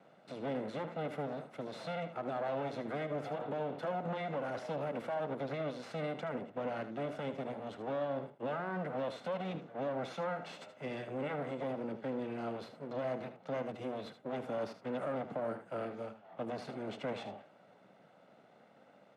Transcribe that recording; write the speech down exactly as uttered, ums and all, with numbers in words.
has been exemplary for the, for the city. I've not always agreed with what Bo told me, but I still had to follow because he was the city attorney. But I do think that it was well learned, well studied, well researched, and whenever he gave an opinion, and I was glad that, glad that he was with us in the early part of, uh, of this administration.